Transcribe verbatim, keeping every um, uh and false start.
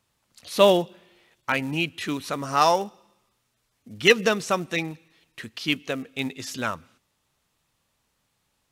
So I need to somehow give them something to keep them in Islam.